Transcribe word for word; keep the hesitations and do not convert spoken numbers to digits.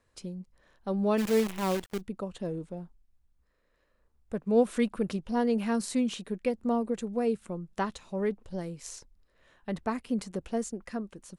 and wondering how it would be got over, but more frequently planning how soon she could get Margaret away from that horrid place, and back into the pleasant comforts of